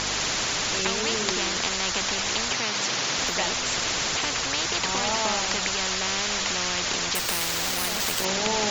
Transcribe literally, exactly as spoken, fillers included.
The Winkian and negative interest rates have made it possible to be a landlord in Japan once again.